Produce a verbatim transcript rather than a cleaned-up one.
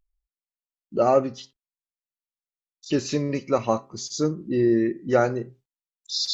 Abi kesinlikle haklısın. Ee, yani